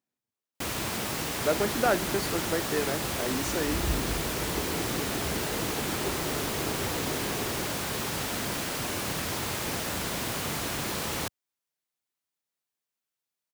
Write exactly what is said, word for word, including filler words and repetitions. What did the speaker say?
Da quantidade de pessoas que vai ter, né? É isso aí.